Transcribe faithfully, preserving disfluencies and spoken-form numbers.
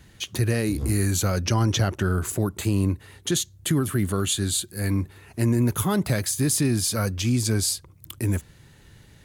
Today is uh, John chapter fourteen, just two or three verses. And, and in the context, this is uh, Jesus in the